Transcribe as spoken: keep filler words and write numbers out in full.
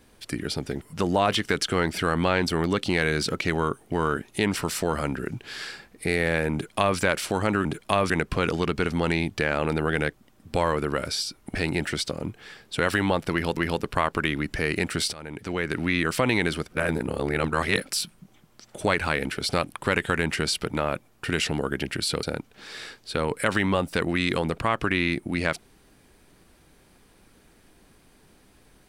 or something. The logic that's going through our minds when we're looking at it is, okay, we're we're in for four hundred. And of that four hundred, of we're going to put a little bit of money down, and then we're going to borrow the rest, paying interest on. So every month that we hold we hold the property, we pay interest on. And the way that we are funding it is with that, and then only a number. Yeah, it's quite high interest, not credit card interest, but not traditional mortgage interest. So, so every month that we own the property, we have